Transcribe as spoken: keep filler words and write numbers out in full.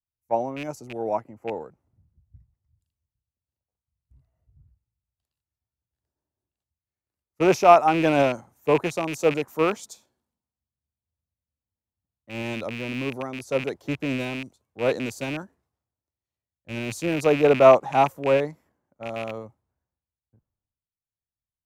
following us as we're walking forward. For this shot, I'm going to focus on the subject first, and I'm going to move around the subject, keeping them right in the center. And then as soon as I get about halfway, uh,